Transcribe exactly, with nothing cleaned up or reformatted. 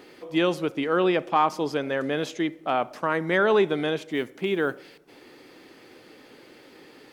deals with the early apostles and their ministry, uh, primarily the ministry of Peter.